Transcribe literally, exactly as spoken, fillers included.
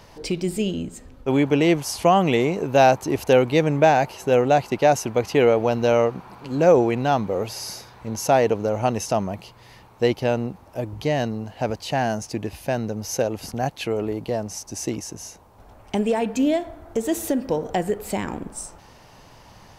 to disease. We believe strongly that if they're given back their lactic acid bacteria when they're low in numbers inside of their honey stomach, they can again have a chance to defend themselves naturally against diseases. And the idea is as simple as it sounds.